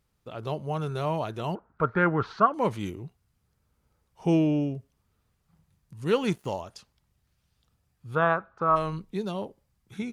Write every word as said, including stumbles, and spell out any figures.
I don't want to know. I don't. But there were some of you who really thought that, um, you know, he